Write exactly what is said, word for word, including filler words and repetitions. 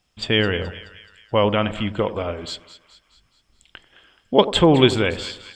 material. Well done if you've got those. What tool is this?